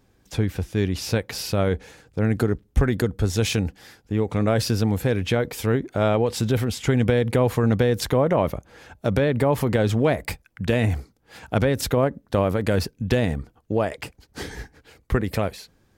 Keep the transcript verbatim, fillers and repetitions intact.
two for thirty-six, so they're in a good, a pretty good position, the Auckland Aces, and we've had a joke through. Uh, what's the difference between a bad golfer and a bad skydiver? A bad golfer goes whack, damn. A bad skydiver goes damn, whack. Pretty close.